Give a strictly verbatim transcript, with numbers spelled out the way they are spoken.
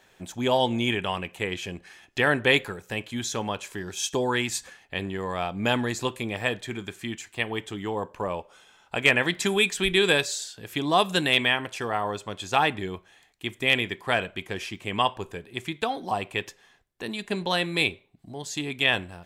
We all need it on occasion. Darren Baker, thank you so much for your stories and your uh, memories. Looking ahead too to the future. Can't wait till you're a pro. Again, every two weeks we do this. If you love the name Amateur Hour as much as I do, give Danny the credit because she came up with it. If you don't like it, then you can blame me. We'll see you again.